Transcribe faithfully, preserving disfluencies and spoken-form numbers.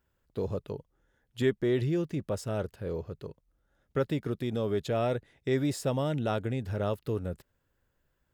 હતો, જે પેઢીઓથી પસાર થયો હતો. પ્રતિકૃતિનો વિચાર એવી સમાન લાગણી ધરાવતો નથી.